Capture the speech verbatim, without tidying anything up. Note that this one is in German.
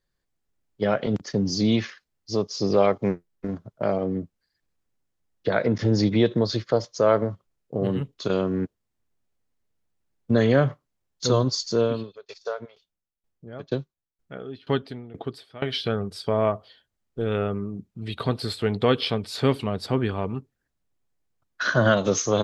ja intensiv sozusagen, ähm, ja intensiviert, muss ich fast sagen. Und Mhm. ähm, naja, Also sonst ähm, ich, würde ich sagen, ich, ja, bitte. äh, ich wollte dir eine kurze Frage stellen, und zwar, ähm, wie konntest du in Deutschland Surfen als Hobby haben? Haha, das war